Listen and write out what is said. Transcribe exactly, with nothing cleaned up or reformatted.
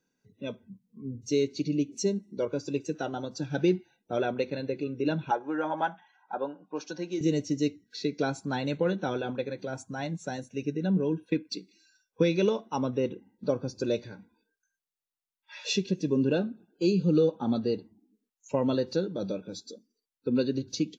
যে চিঠি লিখছেন, দরখাস্ত লিখছে, তার নাম হচ্ছে হাবিব। তাহলে আমরা এখানে দেখলাম দিলাম হাবিবুর রহমান, এবং প্রশ্ন থেকে জেনেছি যে সে ক্লাস নাইনে পড়ে, তাহলে আমরা এখানে ক্লাস নাইন সায়েন্স লিখে দিলাম, রোল ফিফটি। হয়ে গেল আমাদের দরখাস্ত লেখা। শিক্ষার্থী বন্ধুরা, এই হলো আমাদের ফর্মাল লেটার বা দরখাস্ত। তোমরা যদি ঠিক